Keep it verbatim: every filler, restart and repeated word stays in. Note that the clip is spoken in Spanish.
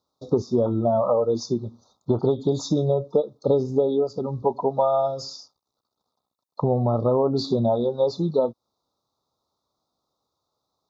especial ahora el cine. Yo creí que el cine te- tres D iba a ser un poco más, como más revolucionario en eso y ya